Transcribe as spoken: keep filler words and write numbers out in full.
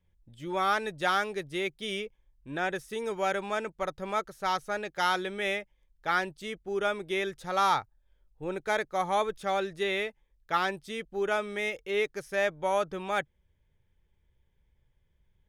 जुआनजाङग जे कि नरसिंहवर्मन प्रथमक शासनकालमे काञ्चीपुरम गेल छलाह, हुनकर कहब छल जे काञ्चीपुरममे एक सए बौद्ध मठ।